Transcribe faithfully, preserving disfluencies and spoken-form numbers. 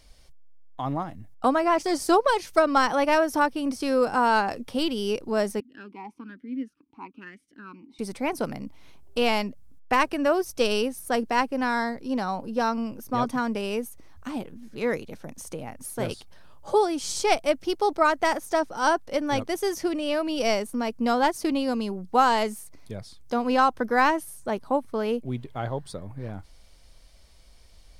online. Oh my gosh, there's so much from my, like I was talking to uh, Katie, was a, a guest on our previous podcast. Um, she's a trans woman. And back in those days, like back in our, you know, young small yep. town days, I had a very different stance. Like, yes. holy shit, if people brought that stuff up and like, yep. this is who Naomi is. I'm like, no, that's who Naomi was. Yes. Don't we all progress? Like, hopefully. We. D- I hope so, yeah.